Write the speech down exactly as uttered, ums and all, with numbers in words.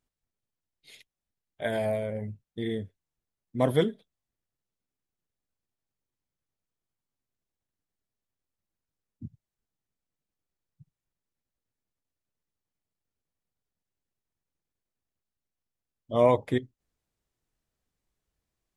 آه ايه، مارفل. اه اوكي.